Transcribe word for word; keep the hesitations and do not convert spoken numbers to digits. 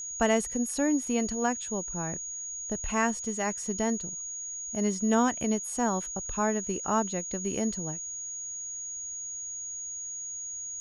But as concerns the intellectual part, the past is accidental, and is not in itself a part of the object of the intellect.